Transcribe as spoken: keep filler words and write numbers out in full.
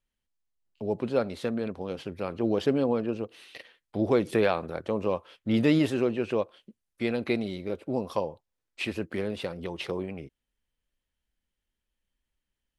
我不知道你身边的朋友是不是这样，就我身边的朋友就是说不会这样的，就是说你的意思说就是说别人给你一个问候，其实别人想有求于你。